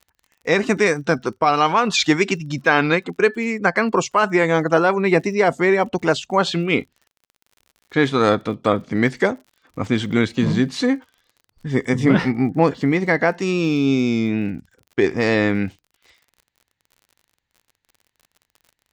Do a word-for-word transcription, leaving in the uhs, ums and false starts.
έρχεται, παραλαμβάνουν τη συσκευή και την κοιτάνε και πρέπει να κάνουν προσπάθεια για να καταλάβουν γιατί διαφέρει από το κλασικό ασημί. Ξέρεις, το, το, το θυμήθηκα με αυτή τη συγκλονιστική συζήτηση. Θυμήθηκα κάτι ε,